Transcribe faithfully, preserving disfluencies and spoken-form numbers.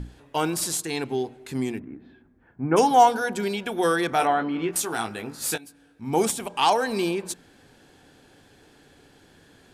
unsustainable communities. No longer do we need to worry about our immediate surroundings, since most of our needs